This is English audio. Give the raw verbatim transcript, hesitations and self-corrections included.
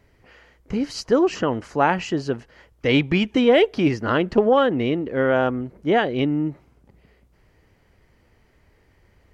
they've still shown flashes of they beat the Yankees nine to one in or um yeah in